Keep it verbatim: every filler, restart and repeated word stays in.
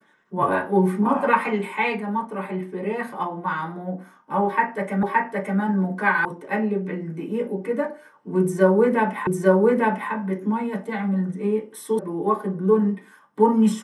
و- اه. وفي مطرح الحاجة، مطرح الفراخ أو مع مو، أو حتى كمان حتى كمان مكعب، وتقلب الدقيق وكده، وتزودها بح- وتزودها بحبة مية، تعمل إيه صوص واخد لون بني